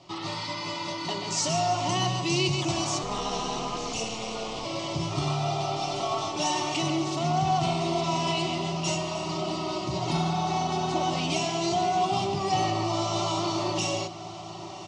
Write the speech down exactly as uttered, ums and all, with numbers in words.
And so happy Christmas, black and white, for the yellow and red one.